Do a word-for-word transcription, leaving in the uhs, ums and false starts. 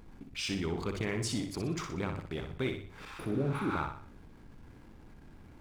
石油和天然气总储量的两倍，储量巨大。